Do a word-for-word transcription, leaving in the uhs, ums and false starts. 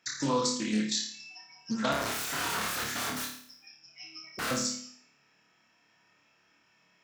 close to it. That was